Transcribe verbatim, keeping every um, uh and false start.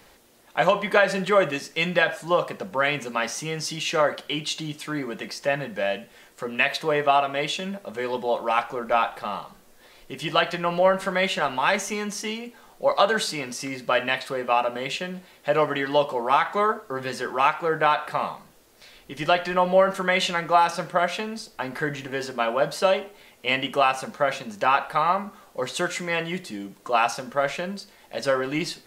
I hope you guys enjoyed this in-depth look at the brains of my C N C Shark H D three with extended bed from Next Wave Automation, available at rockler dot com. If you'd like to know more information on my C N C or other C N Cs by Next Wave Automation, head over to your local Rockler or visit rockler dot com. If you'd like to know more information on glass impressions, I encourage you to visit my website, andy glass impressions dot com, or search for me on YouTube, Glass Impressions, as I release